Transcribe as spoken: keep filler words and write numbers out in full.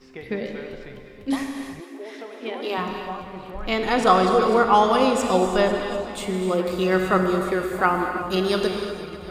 Yeah. yeah. And as always, we're always open to like hear from you if you're from any of the